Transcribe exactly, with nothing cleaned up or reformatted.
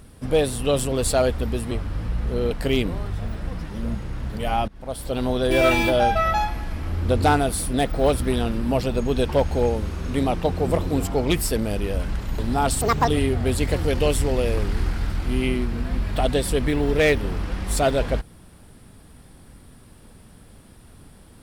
Bez dozvole Saveta Bezbednosti Krim. Ja prosto ne mogu da vjerujem da, da danas neko ozbiljan može da bude toko, da ima toko vrhunskog licemerja. Nas su napali bez ikakve dozvole i tada je sve bilo u redu. Sada kad